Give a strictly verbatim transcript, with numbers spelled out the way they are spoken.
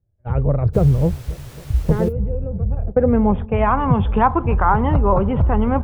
Algo rascas, ¿no? Claro, yo lo pasa, pero me mosquea, me mosquea porque cada año digo, oye, este año me